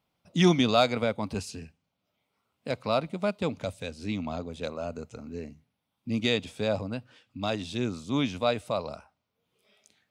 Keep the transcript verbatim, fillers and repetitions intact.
e o milagre vai acontecer. É claro que vai ter um cafezinho, uma água gelada também. Ninguém é de ferro, né? Mas Jesus vai falar.